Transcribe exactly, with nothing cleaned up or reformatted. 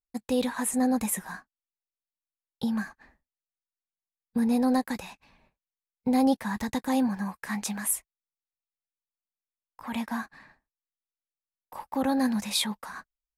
やっているはずなのですが、今、胸の中で何か温かいものを感じます。これが心なのでしょうか。